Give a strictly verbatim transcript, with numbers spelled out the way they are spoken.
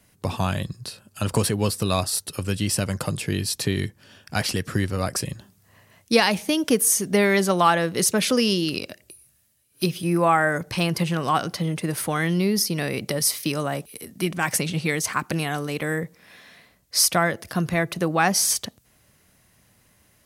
behind. And of course, it was the last of the G seven countries to actually approve a vaccine. Yeah, I think it's there is a lot of, especially if you are paying attention a lot of attention to the foreign news, you know, it does feel like the vaccination here is happening at a later start compared to the West.